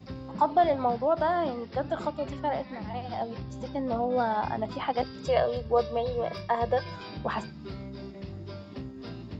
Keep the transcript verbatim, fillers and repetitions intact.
تقبل الموضوع ده. يعني بجد الخطوة دي فرقت معايا قوي، حسيت ان هو انا في حاجات كتير قوي جوه دماغي وقت اهدى، وحسيت